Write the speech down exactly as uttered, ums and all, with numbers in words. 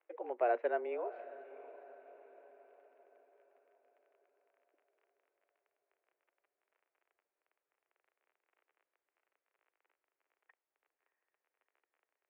como para ser amigos.